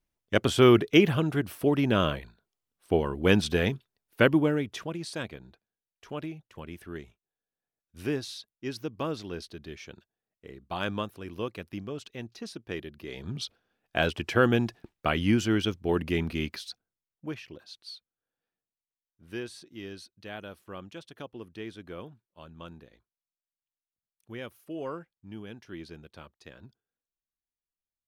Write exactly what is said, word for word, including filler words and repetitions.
Episode eight hundred forty-nine for Wednesday, February twenty-second, twenty twenty-three. This is the Buzz List edition, a bi-monthly look at the most anticipated games as determined by users of BoardGameGeek's wish lists. This is data from just a couple of days ago on Monday. We have four new entries in the top ten.